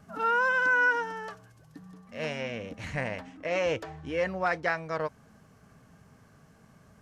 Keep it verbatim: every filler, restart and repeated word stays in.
Eh, eh, yen wajang ngerok